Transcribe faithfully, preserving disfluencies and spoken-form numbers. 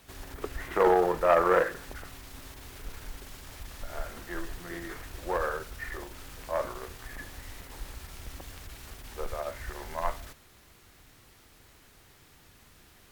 so direct and gives me words of utterance that I shall not